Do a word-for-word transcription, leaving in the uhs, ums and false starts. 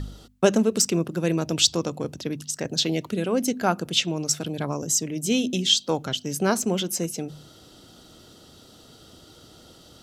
В этом выпуске мы поговорим о том, что такое потребительское отношение к природе, как и почему оно сформировалось у людей и что каждый из нас может с этим